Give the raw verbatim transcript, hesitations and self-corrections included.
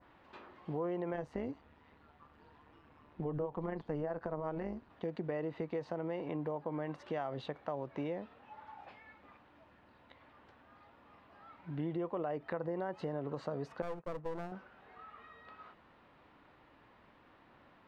वो इनमें से वो डॉक्यूमेंट तैयार करवा लें, क्योंकि वेरिफिकेशन में इन डॉक्यूमेंट्स की आवश्यकता होती है। वीडियो को लाइक कर देना, चैनल को सब्सक्राइब कर देना।